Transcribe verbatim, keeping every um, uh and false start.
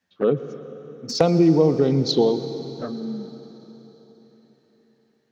growth. In sandy, well-drained soil, um,